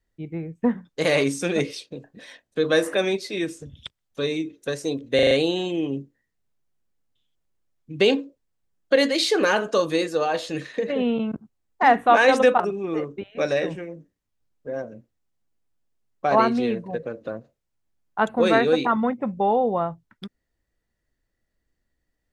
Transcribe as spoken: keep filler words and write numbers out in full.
Isso. É, isso mesmo. Foi basicamente isso. Foi, foi assim, bem, bem predestinado, talvez, eu acho, né? Sim. É, só Mas pelo depois fato de ter do visto. colégio, é, Ô, parei de amigo, frequentar. a Oi, conversa tá oi. muito boa,